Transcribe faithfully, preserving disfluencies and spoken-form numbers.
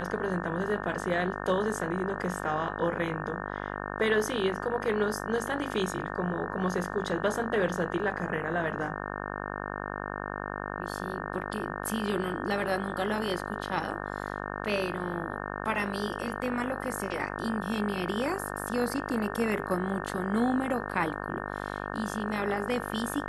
que presentamos ese parcial, todos están diciendo que estaba horrendo. Pero sí, es como que no es, no es tan difícil como, como se escucha, es bastante versátil la carrera, la verdad. Sí, porque sí, yo no, la verdad nunca lo había escuchado, pero para mí el tema, lo que sea ingenierías, sí o sí tiene que ver con mucho número, cálculo. Y si me hablas de física,